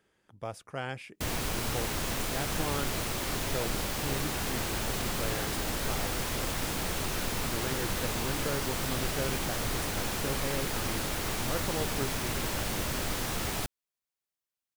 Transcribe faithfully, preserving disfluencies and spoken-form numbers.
bus crash in Saskatchewan killed ten hockey players and five kids. The Ringer's Ben Lindbergh will come on the show to chat with us about Shohei Ohtani's remarkable first week in practice.